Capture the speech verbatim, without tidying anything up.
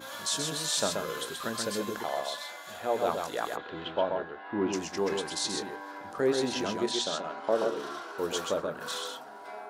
As soon as the sun rose, the prince entered the palace and held out the apple to his father, who was rejoiced to see it, and praised his youngest son heartily for his cleverness.